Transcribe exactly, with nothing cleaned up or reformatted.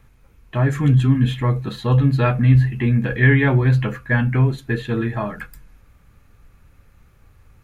Typhoon June struck the southern Japanese, hitting the area west of Kanto especially hard.